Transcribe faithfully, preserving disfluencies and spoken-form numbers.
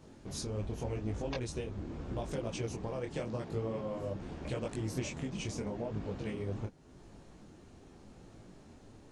Toți oamenii din fotbal este la fel aceeași supărare, chiar dacă, chiar dacă există și critici, este normal după trei